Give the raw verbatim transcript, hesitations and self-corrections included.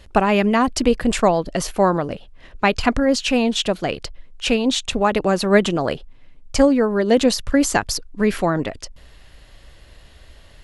but I am not to be controlled as formerly. My temper has changed of late, changed to what it was originally, till your religious precepts reformed it.